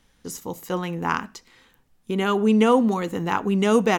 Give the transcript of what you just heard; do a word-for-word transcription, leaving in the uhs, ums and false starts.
just fulfilling that. You know, we know more than that. We know better